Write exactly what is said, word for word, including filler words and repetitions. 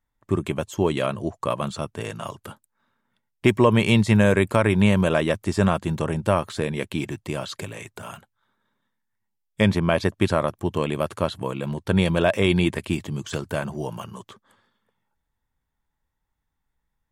pyrkivät suojaan uhkaavan sateen alta. Diplomi-insinööri Kari Niemelä jätti Senaatintorin taakseen ja kiihdytti askeleitaan. Ensimmäiset pisarat putoilivat kasvoille, mutta Niemelä ei niitä kiihtymykseltään huomannut.